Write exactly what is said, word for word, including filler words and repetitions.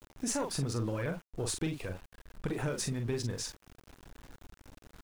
This helps him as a lawyer or speaker, but it hurts him in business.